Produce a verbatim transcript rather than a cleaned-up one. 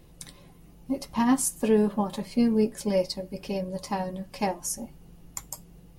It passed through what a few weeks later became the town of Kelsey.